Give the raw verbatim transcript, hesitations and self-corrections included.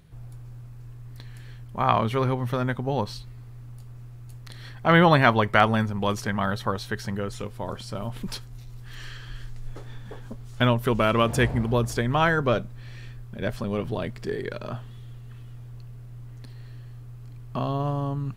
Wow, I was really hoping for the Nicol Bolas. I mean, we only have like Badlands and Bloodstained Mire as far as fixing goes so far, so I don't feel bad about taking the Bloodstained Mire, but I definitely would have liked a uh, um